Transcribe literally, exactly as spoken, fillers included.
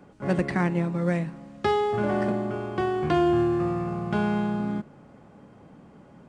Brother Carnell Morel.